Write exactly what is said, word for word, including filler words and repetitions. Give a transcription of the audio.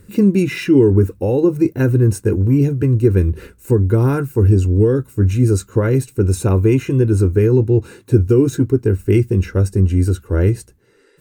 We can be sure with all of the evidence that we have been given for God, for his work, for Jesus Christ, for the salvation that is available to those who put their faith and trust in Jesus Christ,